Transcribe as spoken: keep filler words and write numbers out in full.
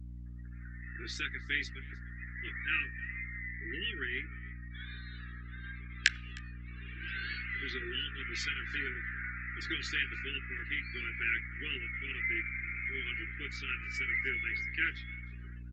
The second baseman. Look now, Laurie. There's a long one to center field. It's going to stay in the ballpark. He's going back well in front of the four hundred foot sign. The center field makes the catch.